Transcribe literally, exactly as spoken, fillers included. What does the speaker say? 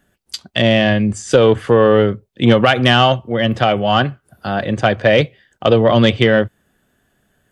And so for, you know, right now we're in Taiwan, uh, in Taipei, although we're only here